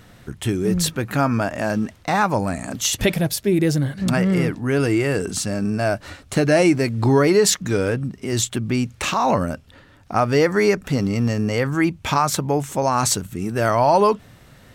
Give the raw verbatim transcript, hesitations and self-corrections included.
or two. It's mm. become a, an avalanche. It's picking up speed, isn't it? Mm-hmm. It really is. And uh, today, the greatest good is to be tolerant of every opinion and every possible philosophy. They're all okay.